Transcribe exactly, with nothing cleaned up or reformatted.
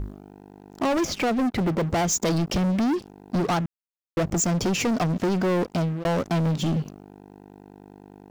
Always striving to be the best that you can be, you are the representation of Virgo and raw energy.